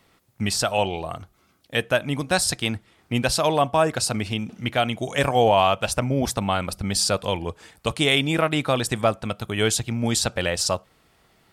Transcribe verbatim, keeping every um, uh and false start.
missä ollaan. Että niin kuin tässäkin, niin tässä ollaan paikassa, mihin, mikä niin kuin eroaa tästä muusta maailmasta, missä sä oot ollut. Toki ei niin radikaalisti välttämättä kuin joissakin muissa peleissä